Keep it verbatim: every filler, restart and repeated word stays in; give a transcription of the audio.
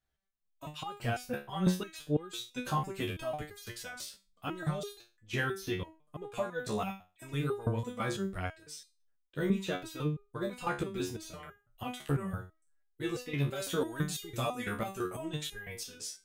a podcast that honestly explores the complicated topic of success. I'm your host, Jared Siegel. I'm a partner at DeLab and leader of our wealth advisory practice. During each episode, we're going to talk to a business owner, entrepreneur, real estate investor, or industry thought leader about their own experiences